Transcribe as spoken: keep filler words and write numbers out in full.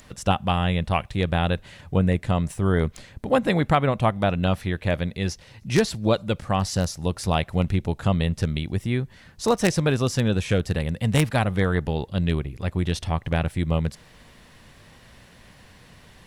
stop by and talk to you about it when they come through. But one thing we probably don't talk about enough here, Kevin, is just what the process looks like when people come in to meet with you. So let's say somebody's listening to the show today and, and they've got a variable annuity, like we just talked about a few moments